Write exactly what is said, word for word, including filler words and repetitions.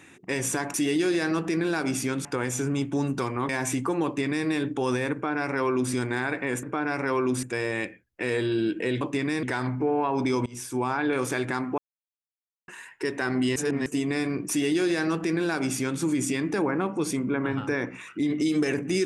Exacto, si ellos ya no tienen la visión, ese es mi punto, ¿no? Así como tienen el poder para revolucionar, es para revolucionar el, el tienen campo audiovisual, o sea, el campo que también se tienen, si ellos ya no tienen la visión suficiente, bueno, pues simplemente in- invertir